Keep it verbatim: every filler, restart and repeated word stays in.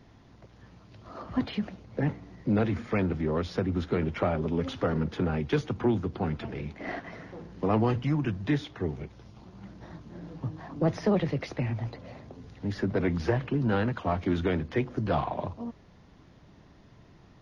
What do you mean? That nutty friend of yours said he was going to try a little experiment tonight, just to prove the point to me. Well, I want you to disprove it. What sort of experiment? He said that exactly nine o'clock he was going to take the doll